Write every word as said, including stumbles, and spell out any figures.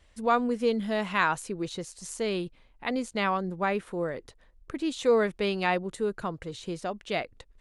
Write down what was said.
There's one within her house he wishes to see, and is now on the way for it, pretty sure of being able to accomplish his object.